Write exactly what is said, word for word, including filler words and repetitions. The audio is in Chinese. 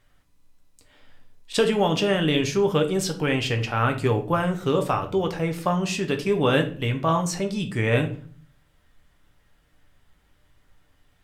社群网站脸书和 Instagram 审查有关合法堕胎方式的贴文，联邦参议员